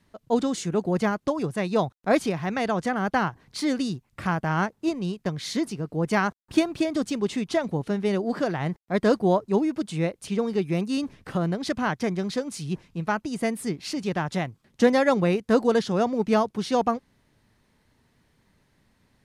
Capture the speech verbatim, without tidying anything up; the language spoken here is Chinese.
欧洲许多国家都有在用，而且还卖到加拿大、智利、卡达、印尼等十几个国家，偏偏就进不去战火纷飞的乌克兰。而德国犹豫不决，其中一个原因可能是怕战争升级，引发第三次世界大战。专家认为，德国的首要目标不是要帮